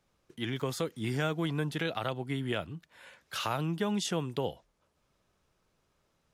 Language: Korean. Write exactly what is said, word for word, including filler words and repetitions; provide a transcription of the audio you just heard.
읽어서 이해하고 있는지를 알아보기 위한 강경시험도